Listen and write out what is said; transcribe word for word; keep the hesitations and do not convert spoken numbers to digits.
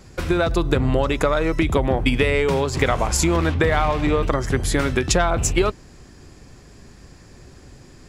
de datos de Mori Calliope como videos, grabaciones de audio, transcripciones de chats y otros